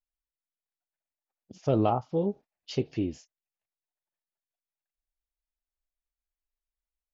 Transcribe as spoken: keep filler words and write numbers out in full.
Falafel, chickpeas.